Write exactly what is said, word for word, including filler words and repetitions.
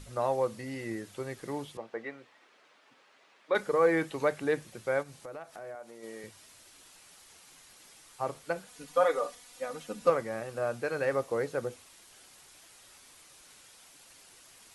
نعوض بيه توني كروس، محتاجين باك رايت وباك ليفت فاهم، فلا يعني حرف لا مش الدرجة، يعني مش الدرجة، يعني احنا عندنا لعيبة كويسة بس